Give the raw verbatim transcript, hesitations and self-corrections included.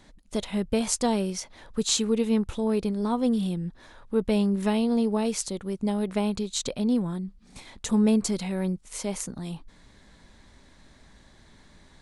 that her best days, which she would have employed in loving him, were being vainly wasted with no advantage to anyone, tormented her incessantly.